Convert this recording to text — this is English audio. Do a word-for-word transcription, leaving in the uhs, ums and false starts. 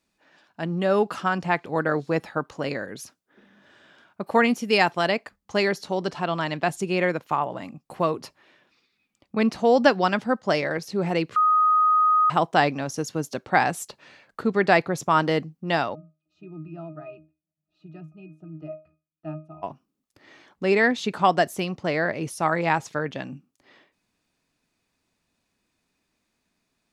a no-contact order with her players. According to The Athletic, players told the Title nine investigator the following, quote, when told that one of her players who had a health diagnosis was depressed, Cooper Dyke responded, no, she will be all right. She just needs some dick. That's all. Later, she called that same player a sorry-ass virgin.